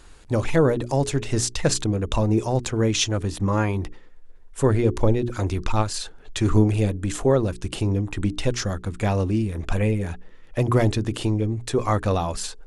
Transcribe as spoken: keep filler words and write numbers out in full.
Now Herod altered his testament upon the alteration of his mind, for he appointed Antipas, to whom he had before left the kingdom, to be tetrarch of Galilee and Perea, and granted the kingdom to Archelaus,